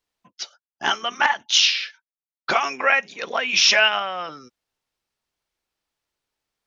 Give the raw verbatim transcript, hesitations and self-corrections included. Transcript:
And the match. Congratulations.